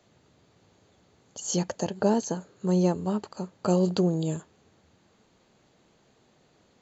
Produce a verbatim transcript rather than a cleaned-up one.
сектор газа моя бабка колдунья